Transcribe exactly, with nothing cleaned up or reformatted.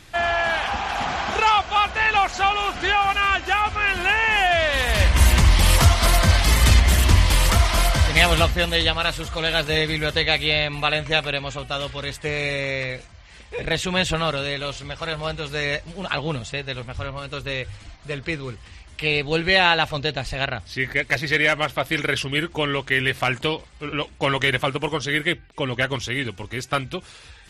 ¡Rafa te lo soluciona! ¡Llámenle! Teníamos la opción de llamar a sus colegas de biblioteca aquí en Valencia, pero hemos optado por este resumen sonoro de los mejores momentos de... Un, algunos, eh, de los mejores momentos de, del Pitbull, que vuelve a la Fonteta, Segarra. Sí, que casi sería más fácil resumir con lo que le faltó, lo, con lo que le faltó por conseguir que con lo que ha conseguido, porque es tanto